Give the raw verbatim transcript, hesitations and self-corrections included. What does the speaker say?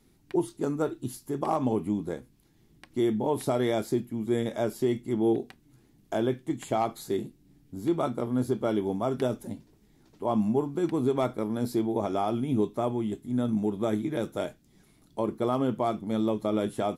उसके अंदर इज्तिमा मौजूद है कि बहुत सारे ऐसे चूजे ऐसे कि वो इलेक्ट्रिक शॉक से ज़िबा करने से पहले वो मर जाते हैं। तो अब मुर्दे को ज़िबा करने से वो हलाल नहीं होता, वो यकीनन मुर्दा ही रहता है। और कलाम पाक में अल्लाह ताला इरशाद